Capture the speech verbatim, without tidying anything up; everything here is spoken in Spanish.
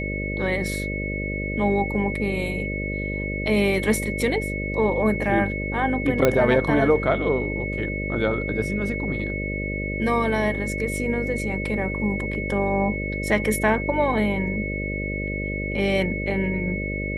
Entonces, no hubo como que eh, restricciones o, o ¿Y, entrar, ah, no y pueden por allá entrar había a comida tal. local o, o qué? Allá, allá sí no hace comida. No, la verdad es que sí nos decían que era como un poquito, o sea, que estaba como en, en, en